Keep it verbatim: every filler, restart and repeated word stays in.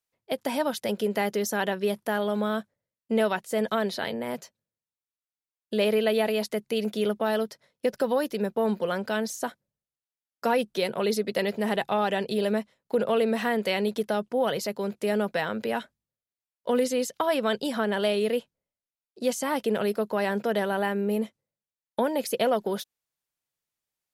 että hevostenkin täytyy saada viettää lomaa, ne ovat sen ansainneet. Leirillä järjestettiin kilpailut, jotka voitimme Pompulan kanssa. Kaikkien olisi pitänyt nähdä Aadan ilme, kun olimme häntä ja Nikitaa puoli sekuntia nopeampia. Oli siis aivan ihana leiri. Ja sääkin oli koko ajan todella lämmin. Onneksi elokuussa